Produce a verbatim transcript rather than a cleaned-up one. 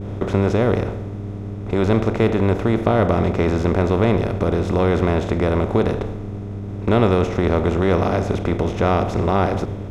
in this area. He was implicated in the three firebombing cases in Pennsylvania, but his lawyers managed to get him acquitted. None of those tree huggers realized there's people's jobs and lives